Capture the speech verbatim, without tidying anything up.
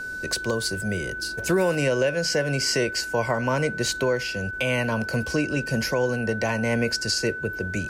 explosive mids. I threw on the eleven seventy-six for harmonic distortion, and I'm completely controlling the dynamics to sit with the beat.